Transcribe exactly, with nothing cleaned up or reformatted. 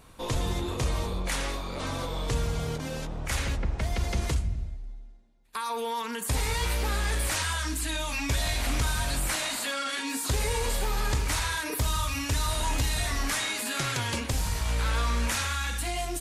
I wanna take my time to make my decisions, change my mind for no damn reason. I'm not in